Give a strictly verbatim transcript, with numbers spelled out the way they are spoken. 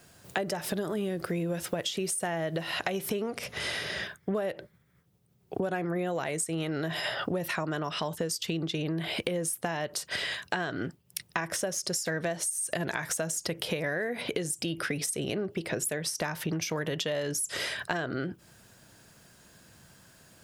I definitely agree with what she said. I think what what I'm realizing with how mental health is changing is that um, access to service and access to care is decreasing because there's staffing shortages. Um,